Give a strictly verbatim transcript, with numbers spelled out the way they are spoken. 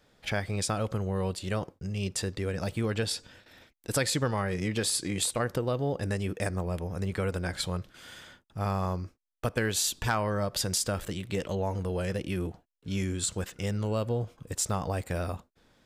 tracking. It's not open world. You don't need to do it. Like you are just, it's like Super Mario. You just, you start the level and then you end the level and then you go to the next one. Um, but there's power-ups and stuff that you get along the way that you use within the level. It's not like a,